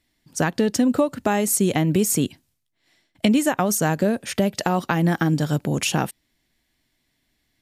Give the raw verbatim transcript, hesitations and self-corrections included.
sagte Tim Cook bei C N B C. In dieser Aussage steckt auch eine andere Botschaft.